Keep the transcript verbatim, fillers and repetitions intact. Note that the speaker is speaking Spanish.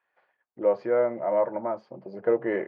lo hacían amarlo más. Entonces creo que